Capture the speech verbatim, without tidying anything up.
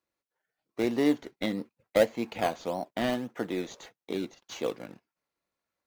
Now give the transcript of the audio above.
They lived in Ethey Castle and produced eight children.